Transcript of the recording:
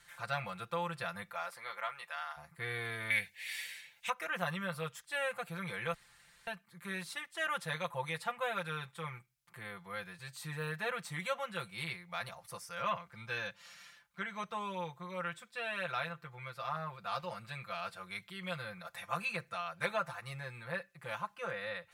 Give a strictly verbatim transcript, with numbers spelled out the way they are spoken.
가장 먼저 떠오르지 않을까 생각을 합니다. 그 학교를 다니면서 축제가 계속 열렸. 그 실제로 제가 거기에 참가해가지고 좀 그 뭐야 해야 되지 제대로 즐겨본 적이 많이 없었어요. 근데 그리고 또 그거를 축제 라인업들 보면서 아 나도 언젠가 저기에 끼면은 대박이겠다. 내가 다니는 회, 그 학교에